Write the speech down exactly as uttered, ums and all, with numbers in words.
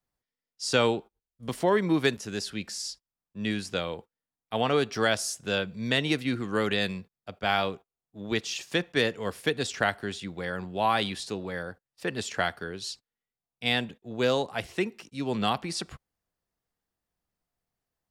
So before we move into this week's news, though, I want to address the many of you who wrote in about which Fitbit or fitness trackers you wear and why you still wear fitness trackers. And Will, I think you will not be surprised